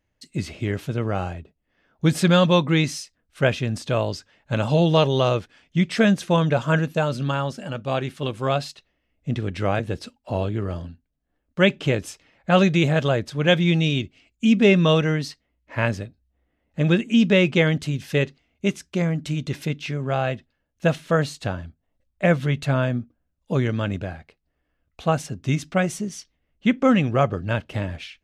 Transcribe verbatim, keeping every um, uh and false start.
is here for the ride. With some elbow grease, fresh installs, and a whole lot of love, you transformed one hundred thousand miles and a body full of rust into a drive that's all your own. Brake kits, L E D headlights, whatever you need, eBay Motors has it. And with eBay Guaranteed Fit, it's guaranteed to fit your ride the first time, every time, or your money back. Plus, at these prices, you're burning rubber, not cash.